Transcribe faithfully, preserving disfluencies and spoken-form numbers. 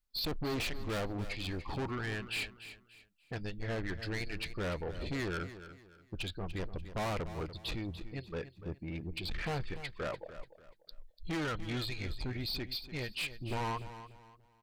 separation gravel, which is your quarter inch, and then you have your drainage gravel here, which is going to be at the bottom where the tube inlet will be, which is half inch gravel. Here I'm using a thirty-six inch long